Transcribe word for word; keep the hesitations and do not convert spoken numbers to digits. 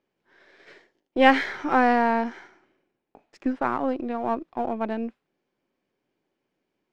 Ja, og jeg er skide forarget egentlig over over, hvordan